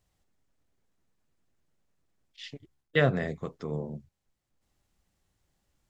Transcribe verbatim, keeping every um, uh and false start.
신기하네, 그것도.